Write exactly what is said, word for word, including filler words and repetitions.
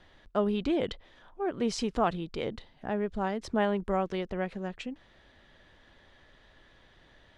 "Oh, he did, or at least he thought he did," I replied, smiling broadly at the recollection.